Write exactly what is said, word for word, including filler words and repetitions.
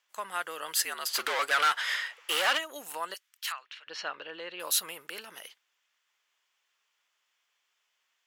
kom här då de senaste dagarna. Är det ovanligt kallt för december eller är det jag som inbillar mig?